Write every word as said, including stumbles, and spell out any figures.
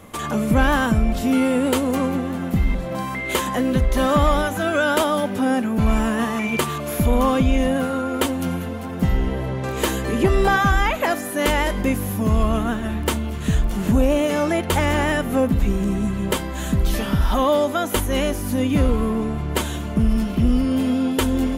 around you, and the doors are open wide for you. You might have said before, will it ever be? Jehovah says to you,